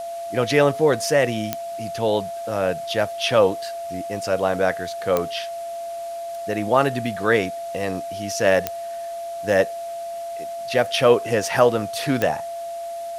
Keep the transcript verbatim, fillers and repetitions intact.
you know, Jaylan Ford said he, he told uh, Jeff Choate, the inside linebackers coach, that he wanted to be great. And he said that Jeff Choate has held him to that.